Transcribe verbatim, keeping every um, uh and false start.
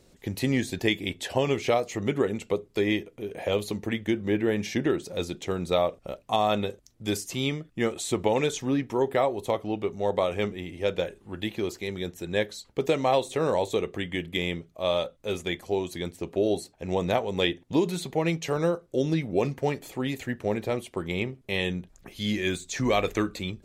continues to take a ton of shots from mid-range, but they have some pretty good mid-range shooters, as it turns out, uh, on this team. You know, Sabonis really broke out. We'll talk a little bit more about him. He had that ridiculous game against the Knicks. But then Miles Turner also had a pretty good game uh, as they closed against the Bulls and won that one late. A little disappointing, Turner, only one point three three-point attempts per game, and he is two out of thirteen